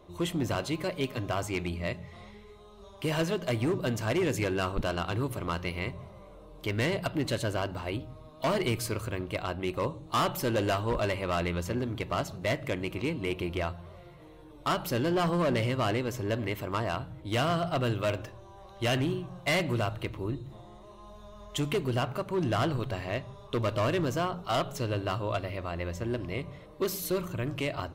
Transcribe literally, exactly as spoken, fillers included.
खुश मिजाजी का एक अंदाज ये भी है कि हजरत अय्यूब अंसारी रजी अल्लाह ताला अन्हु फरमाते हैं कि मैं अपने चचाजाद भाई और एक सुर्ख रंग के आदमी को आप सल्लल्लाहु अलैहि वसल्लम के पास बैत करने के लिए लेके गया। आप सल्लल्लाहु अलैहि वसल्लम ने फरमाया, या अबल वर्द, यानी ए गुलाब के फूल। चूंकि गुलाब का फूल लाल होता है तो बतौर मजा आप सल्लल्लाहु अलैहि वसल्लम ने उस सुर्ख रंग के आदमी